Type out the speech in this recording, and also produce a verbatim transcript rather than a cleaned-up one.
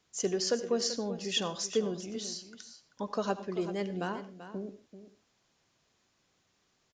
C'est le seul poisson du genre Stenodus, encore appelé Nelma ou